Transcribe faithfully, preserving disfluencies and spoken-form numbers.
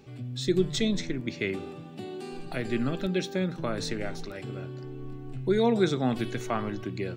She would change her behavior. I did not understand why she reacts like that. We always wanted a family together.